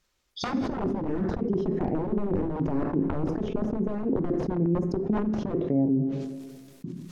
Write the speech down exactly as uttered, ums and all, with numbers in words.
Hierfür müssen nachträgliche Veränderungen an den Daten ausgeschlossen sein oder zumindest dokumentiert werden.